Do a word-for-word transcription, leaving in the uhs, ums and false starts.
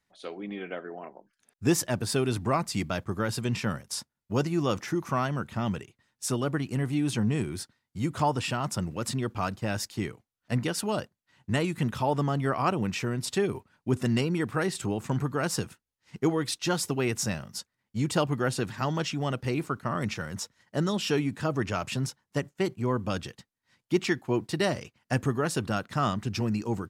So we needed every one of them. This episode is brought to you by Progressive Insurance. Whether you love true crime or comedy, celebrity interviews or news, you call the shots on what's in your podcast queue. And guess what? Now you can call them on your auto insurance too with the Name Your Price tool from Progressive. It works just the way it sounds. You tell Progressive how much you want to pay for car insurance, and they'll show you coverage options that fit your budget. Get your quote today at progressive dot com to join the over